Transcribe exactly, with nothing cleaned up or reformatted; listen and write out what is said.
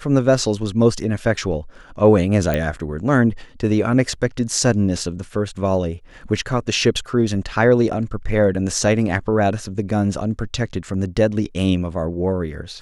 from the vessels was most ineffectual, owing, as I afterward learned, to the unexpected suddenness of the first volley, which caught the ship's crews entirely unprepared and the sighting apparatus of the guns unprotected from the deadly aim of our warriors.